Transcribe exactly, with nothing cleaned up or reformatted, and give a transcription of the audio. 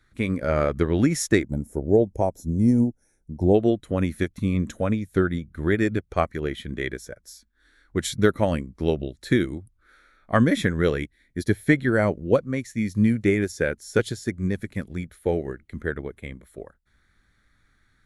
Uh, the release statement for Worldpop's new Global twenty fifteen to twenty thirty gridded population datasets, which they're calling Global two. Our mission, really, is to figure out what makes these new datasets such a significant leap forward compared to what came before.